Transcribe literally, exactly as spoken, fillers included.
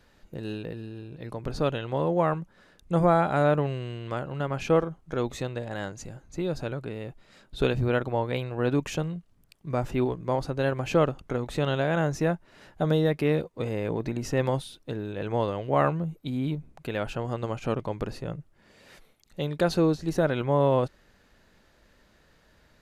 el, el, el compresor en el modo warm, nos va a dar un, una mayor reducción de ganancia, ¿sí? O sea, lo que suele figurar como gain reduction, va a vamos a tener mayor reducción en la ganancia a medida que eh, utilicemos el, el modo en warm y que le vayamos dando mayor compresión. En el caso de utilizar el modo